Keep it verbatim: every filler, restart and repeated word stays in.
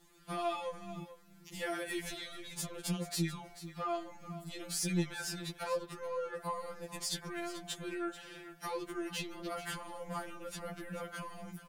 Um, yeah, if you need someone to talk to, um, you know, send me a message, Alibur on Instagram, Twitter, alibur at gmail dot com, I know nothing about beer dot com.